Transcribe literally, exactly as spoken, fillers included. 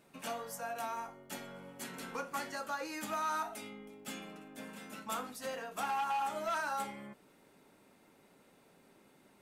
Kausara, but Majabaiva, Mam Serva.